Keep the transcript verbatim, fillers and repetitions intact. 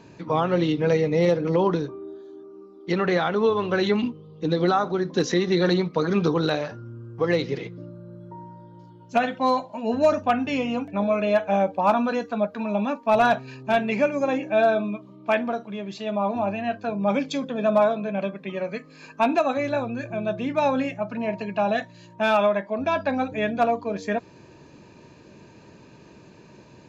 வானொலி நிலைய நேயர்களோடு என்னுடைய அனுபவங்களையும் இந்த விழா குறித்த செய்திகளையும் பகிர்ந்து கொள்ள விழைகிறேன். சார், இப்போ ஒவ்வொரு பண்டிகையும் நம்மளுடைய பாரம்பரியத்தை மட்டும் இல்லாம பல நிகழ்வுகளை பயன்படக்கூடிய விஷயமாகவும் அதே நேரத்தில் மகிழ்ச்சி ஊட்டும் விதமாக வந்து நடைபெற்றுகிறது. அந்த வகையில வந்து அந்த தீபாவளி அப்படின்னு எடுத்துக்கிட்டாலே அதோட கொண்டாட்டங்கள் எந்த அளவுக்கு ஒரு சிறப்பு